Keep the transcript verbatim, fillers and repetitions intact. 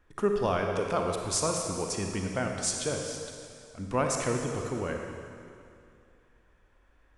Dick replied that that was precisely what he had been about to suggest, and Bryce carried the book away.